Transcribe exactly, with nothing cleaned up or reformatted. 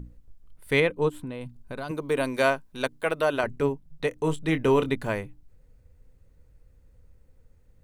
ਫੇਰ ਉਸ ਨੇ ਰੰਗ-ਬਿਰੰਗਾ ਲੱਕੜ ਦਾ ਲਾਟੂ ਤੇ ਉਸ ਦੀ ਡੋਰ ਦਿਖਾਏ.